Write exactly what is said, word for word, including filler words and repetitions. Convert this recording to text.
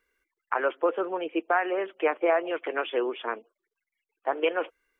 a los pozos municipales que hace años que no se usan. También los